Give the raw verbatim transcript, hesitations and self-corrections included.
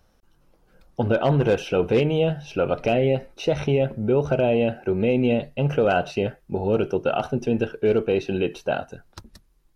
Onder andere Slovenië, Slowakije, Tsjechië, Bulgarije, Roemenië en Kroatië behoren tot de achtentwintig Europese lidstaten.